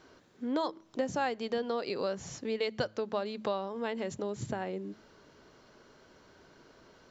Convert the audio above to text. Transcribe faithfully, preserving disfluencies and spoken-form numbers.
Nope, that's why I didn't know it was related to volleyball. Mine has no sign.